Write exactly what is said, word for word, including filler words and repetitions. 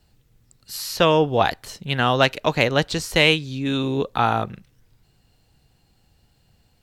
so what? You know, like, okay, let's just say you, um,